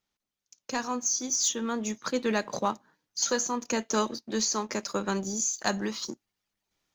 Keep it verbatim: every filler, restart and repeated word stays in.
quarante-six chemin du Pré de la Croix, soixante-quatorze, deux cent quatre-vingt-dix à Bluffy